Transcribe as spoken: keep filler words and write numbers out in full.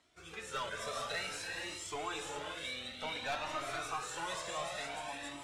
divisão, essas três funções que estão ligadas às sensações que nós temos quando